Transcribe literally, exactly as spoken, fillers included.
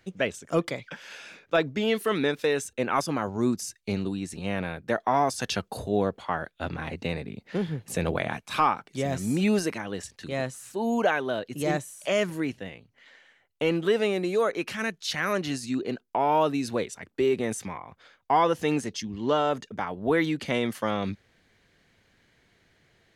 basically. Okay. Like, being from Memphis and also my roots in Louisiana, they're all such a core part of my identity. Mm-hmm. It's in the way I talk. It's yes. in the music I listen to. Yes. The food I love. It's yes. in everything. And living in New York, it kind of challenges you in all these ways, like big and small. All the things that you loved about where you came from.